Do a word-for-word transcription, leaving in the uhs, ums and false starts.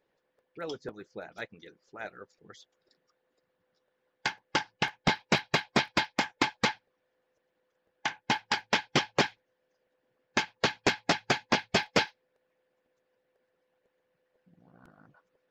relatively flat. I can get it flatter, of course.